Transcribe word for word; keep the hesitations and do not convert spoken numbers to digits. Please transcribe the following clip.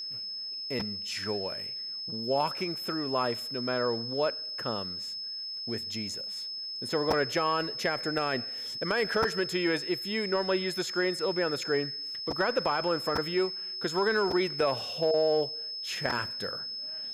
and joy. Walking through life no matter what comes with Jesus. And so we're going to John chapter nine. And my encouragement to you is if you normally use the screens, it'll be on the screen, but grab the Bible in front of you because we're going to read the whole chapter.